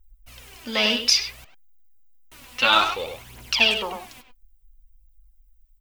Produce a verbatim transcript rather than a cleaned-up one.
late, tafel, table.